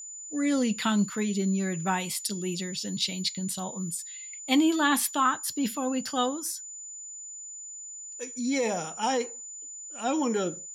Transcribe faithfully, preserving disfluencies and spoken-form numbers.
really concrete in your advice to leaders and change consultants. Any last thoughts before we close? Yeah, I I want to